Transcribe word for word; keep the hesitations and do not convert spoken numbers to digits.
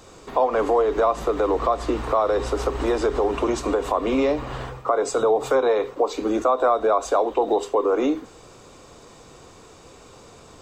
Au nevoie de astfel de locații care să se plieze pe un turism de familie, care să le ofere posibilitatea de a se autogospodări.